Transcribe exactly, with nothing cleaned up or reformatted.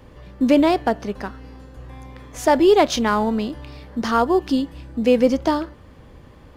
विनय पत्रिका। सभी रचनाओं में भावों की विविधता